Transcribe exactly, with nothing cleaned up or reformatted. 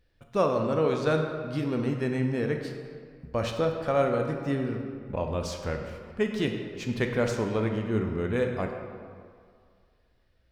Bu alanlara o yüzden girmemeyi deneyimleyerek başta karar verdik diyebilirim. Vallahi süper. Peki, şimdi tekrar sorulara geliyorum böyle.